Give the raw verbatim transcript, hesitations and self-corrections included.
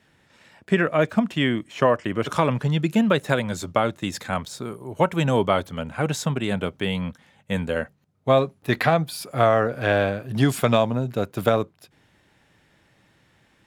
Peter, I'll come to you shortly, but Colm, can you begin by telling us about these camps? What do we know about them and how does somebody end up being in there? Well, the camps are a new phenomenon that developed